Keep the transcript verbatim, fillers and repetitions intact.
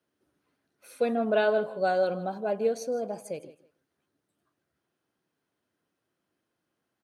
Fue nombrado el jugador más valioso de la serie.